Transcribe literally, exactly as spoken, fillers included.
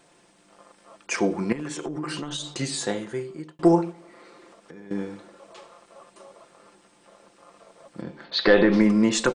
To Niels Olsners, de sad ved et bord. Øh, Skatteminister